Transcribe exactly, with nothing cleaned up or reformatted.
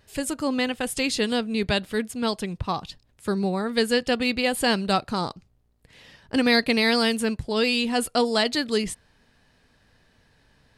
physical manifestation of New Bedford's melting pot. For more, visit W B S M dot com. An American Airlines employee has allegedly